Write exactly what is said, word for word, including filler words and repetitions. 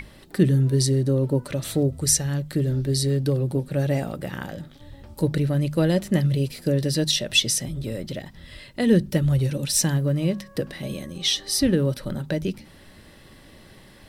Különböző dolgokra fókuszál, különböző dolgokra reagál. Kopriva Nikolett nemrég költözött Sepsiszentgyörgyre. Előtte Magyarországon élt, több helyen is. Szülőotthona pedig